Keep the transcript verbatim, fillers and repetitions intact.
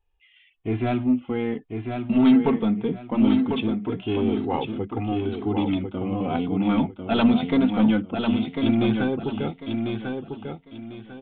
Ese álbum fue ese álbum muy fue, importante cuando lo escuché porque wow, fue como un descubrimiento wow, algo nuevo a la música en español, a la música en, en esa época, en esa época, en esa